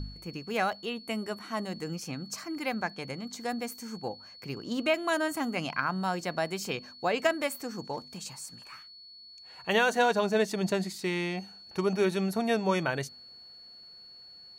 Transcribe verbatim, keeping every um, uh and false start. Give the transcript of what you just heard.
드리고요. 일 등급 한우 등심 천 그램 받게 되는 주간베스트 후보 그리고 이백만 원 상당의 안마의자 받으실 월간베스트 후보 되셨습니다. 안녕하세요. 정선혜 씨, 문천식 씨. 두 분도 요즘 송년 모임 많으시...